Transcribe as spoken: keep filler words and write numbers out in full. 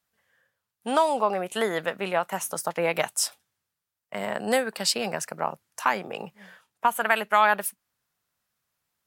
Någon gång i mitt liv vill jag testa att starta eget. Eh, nu kanske är en ganska bra timing. Mm. Passade väldigt bra. Jag hade